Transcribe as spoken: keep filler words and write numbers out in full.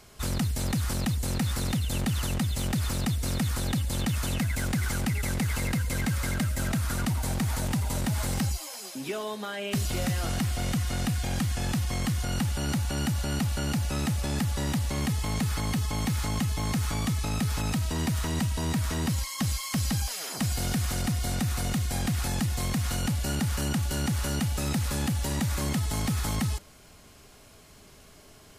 You're my angel.